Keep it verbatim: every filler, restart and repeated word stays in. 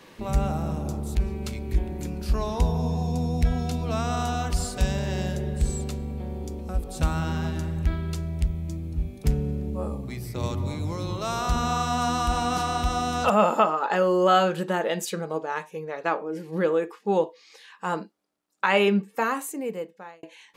Clouds, he could control our sense of time. Whoa. We thought we were alive. Oh, I loved that instrumental backing there. That was really cool. Um, I'm fascinated by